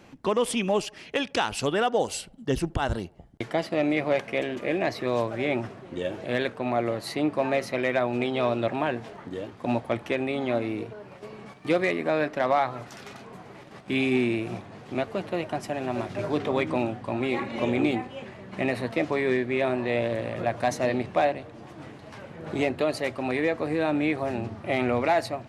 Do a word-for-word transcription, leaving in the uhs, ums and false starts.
Conocimos el caso de la voz de su padre. El caso de mi hijo es que él, él nació bien. Yeah. Él como a los cinco meses él era un niño normal, yeah. como cualquier niño. Y yo había llegado del trabajo y me acuesto a descansar en la máquina. Justo voy con, con, mi, con mi niño. En esos tiempos yo vivía de la casa de mis padres. Y entonces como yo había cogido a mi hijo en, en los brazos,